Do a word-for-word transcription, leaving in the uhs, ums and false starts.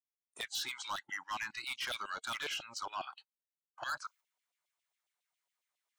It seems like we run into each other at auditions a lot. Parts of